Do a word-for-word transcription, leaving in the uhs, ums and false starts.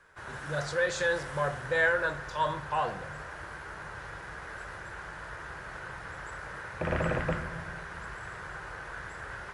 Illustrations by Bern and Tom Palmer.